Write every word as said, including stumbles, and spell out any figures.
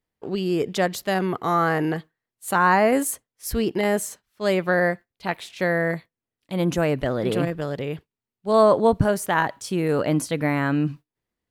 we judge them on size, sweetness, flavor, texture, and enjoyability. Enjoyability. We'll we'll post that to Instagram